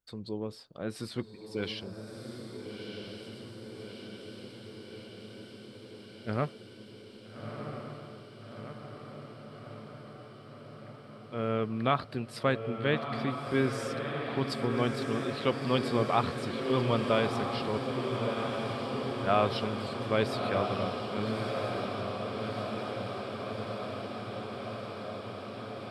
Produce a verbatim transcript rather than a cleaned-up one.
und sowas. Also es ist wirklich sehr schön. Aha. Ähm, nach dem Zweiten Weltkrieg bis kurz vor neunzehnhundert, ich glaube neunzehnhundertachtzig, irgendwann da ist er gestorben. Ja, schon dreißig Jahre lang. Also